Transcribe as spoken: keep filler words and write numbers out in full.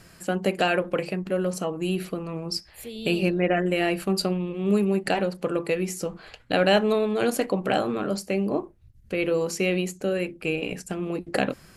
bastante caro. Por ejemplo, los audífonos en Sí, general de iPhone son muy, muy caros por lo que he visto. La verdad no, no los he comprado, no los tengo, pero sí he visto de que están muy caros.